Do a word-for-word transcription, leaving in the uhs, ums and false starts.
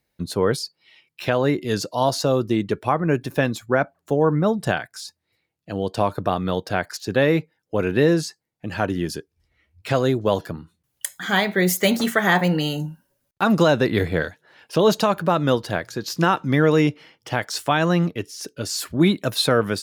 source. Kelly is also the Department of Defense rep for Miltax, and we'll talk about Miltax today, what it is, and how to use it. Kelly, welcome. Hi, Bruce. Thank you for having me. I'm glad that you're here. So let's talk about Miltax. It's not merely tax filing. It's a suite of services